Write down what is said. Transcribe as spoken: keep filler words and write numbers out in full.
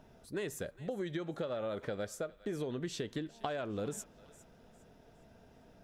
Neyse, bu video bu kadar arkadaşlar. Biz onu bir şekil ayarlarız.